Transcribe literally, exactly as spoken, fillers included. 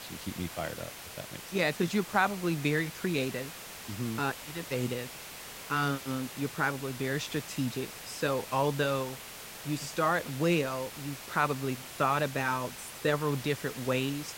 to keep me fired up, if that makes sense. Yeah, because you're probably very creative, mm-hmm. uh, innovative. Um, you're probably very strategic. So although you start well, you've probably thought about several different ways